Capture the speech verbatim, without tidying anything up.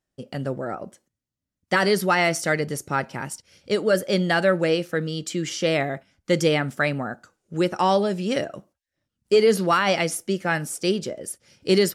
in the world. That is why I started this podcast. It was another way for me to share the damn framework with all of you. It is why I speak on stages. It is